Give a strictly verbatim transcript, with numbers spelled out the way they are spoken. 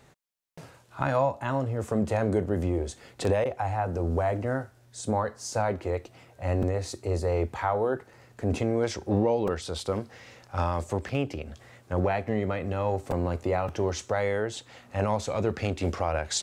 Hi all, Alan here from Damn Good Reviews. Today I have the Wagner Smart Sidekick, and this is a powered continuous roller system uh, for painting. Now Wagner you might know from like the outdoor sprayers and also other painting products.